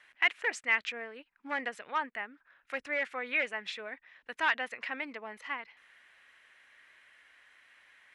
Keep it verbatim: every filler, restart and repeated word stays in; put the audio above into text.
At first, naturally, one doesn't want them. For three or four years, I'm sure, the thought doesn't come into one's head.